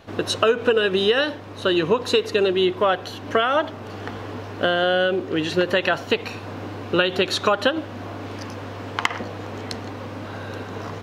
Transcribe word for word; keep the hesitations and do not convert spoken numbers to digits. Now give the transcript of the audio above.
It's open over here, so your hook set's going to be quite proud. Um, we're just going to take our thick latex cotton.